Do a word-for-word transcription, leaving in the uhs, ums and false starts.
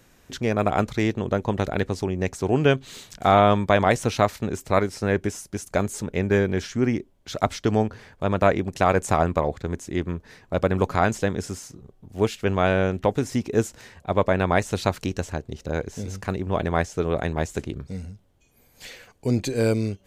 gegeneinander antreten und dann kommt halt eine Person in die nächste Runde. Ähm, bei Meisterschaften ist traditionell bis, bis ganz zum Ende eine Jury-Abstimmung, weil man da eben klare Zahlen braucht, damit es eben, weil bei dem lokalen Slam ist es wurscht, wenn mal ein Doppelsieg ist, aber bei einer Meisterschaft geht das halt nicht. Da ist, mhm. Es kann eben nur eine Meisterin oder einen Meister geben. Mhm. Und ähm,